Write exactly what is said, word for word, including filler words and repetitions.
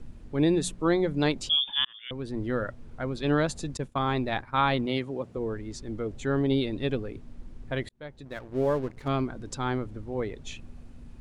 When in the spring of nineteen I was in Europe, I was interested to find that high naval authorities in both Germany and Italy had expected that war would come at the time of the voyage.